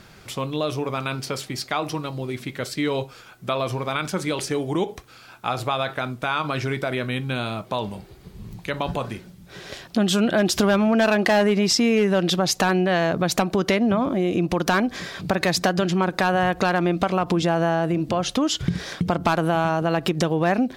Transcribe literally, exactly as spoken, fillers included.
Són les ordenances fiscals, una modificació de les ordenances, i el seu grup es va decantar majoritàriament pel no. Què em pot dir? Doncs ens trobem amb una arrencada d'inici doncs, bastant, eh, bastant potent, no? I important, perquè ha estat doncs, marcada clarament per la pujada d'impostos per part de, de l'equip de govern.